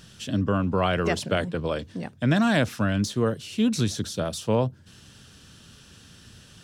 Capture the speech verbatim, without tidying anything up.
and burn brighter, Definitely. respectively. Yeah. And then I have friends who are hugely successful